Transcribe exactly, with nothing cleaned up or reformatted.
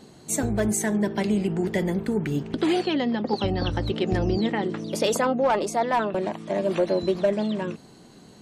Isang bansang napalilibutan ng tubig. Tuwing kailan lang po kayo nakakatikim ng mineral? Sa isang buwan, isa lang. Wala talagang tubig balon lang.